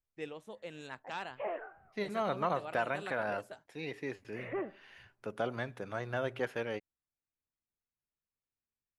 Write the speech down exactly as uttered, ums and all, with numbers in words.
del oso en la cara. Sí, Ese no, tono te no, va a te reventar la arranca. cabeza. Sí, sí, sí. Totalmente, no hay nada que hacer ahí.